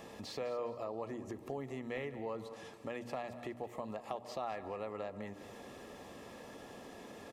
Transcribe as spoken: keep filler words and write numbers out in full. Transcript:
And so uh, what he, the point he made was many times people from the outside, whatever that means,